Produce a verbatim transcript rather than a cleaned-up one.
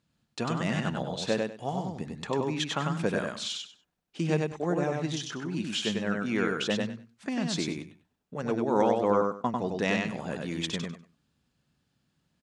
Dumb animals had all been Toby's confidants. He had poured out his griefs in their ears and fancied, when the world or Uncle Daniel had used him